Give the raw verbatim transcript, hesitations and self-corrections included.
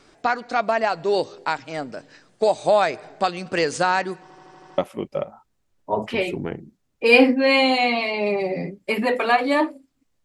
Para o trabalhador, a renda corrói, para o empresario la fruta. Ok. Consumen. ¿Es de, es de playa?